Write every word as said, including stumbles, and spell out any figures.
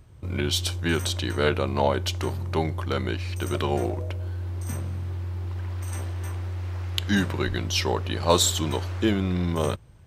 Ist, wird die Welt erneut durch dunkle Mächte bedroht. Übrigens, Shorty, hast du noch immer